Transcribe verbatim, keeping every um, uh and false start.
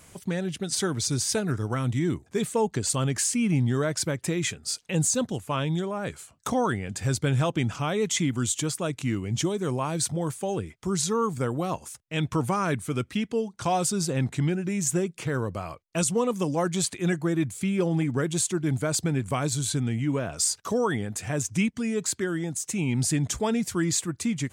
management services centered around you. They focus on exceeding your expectations and simplifying your life. Corient has been helping high achievers just like you enjoy their lives more fully, preserve their wealth, and provide for the people, causes, and communities they care about. As one of the largest integrated fee-only registered investment advisors in the U S, Corient has deeply experienced teams in twenty-three strategic